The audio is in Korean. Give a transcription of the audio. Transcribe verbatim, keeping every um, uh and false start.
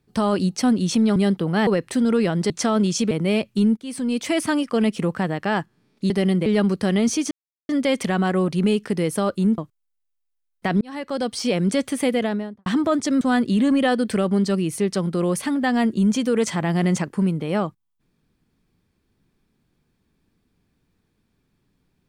더 이천이십 년 동안 웹툰으로 연재 이천이십 년에 인기 순위 최상위권을 기록하다가 이되는 내년부터는 시즌제 드라마로 리메이크돼서 인터 남녀 할 것 없이 엠지 세대라면 한 번쯤 또한 이름이라도 들어본 적이 있을 정도로 상당한 인지도를 자랑하는 작품인데요.